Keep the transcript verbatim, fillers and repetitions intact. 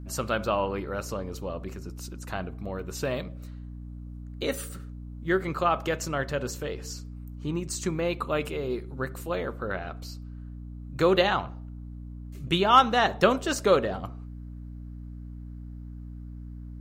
sometimes All Elite Wrestling as well, because it's it's kind of more of the same. If Jurgen Klopp gets in Arteta's face, he needs to make like a Ric Flair, perhaps. Go down. Beyond that, don't just go down.